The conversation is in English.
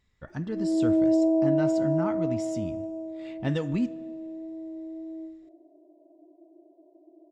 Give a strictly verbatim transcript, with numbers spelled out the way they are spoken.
under the surface and thus are not really seen, and that we